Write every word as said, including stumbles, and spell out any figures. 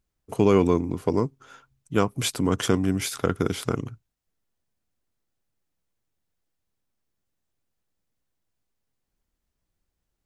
Kolay olanını falan. Yapmıştım, akşam yemiştik arkadaşlarla.